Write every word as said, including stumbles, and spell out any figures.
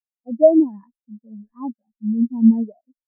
I dare not ask him for her address and went on my way.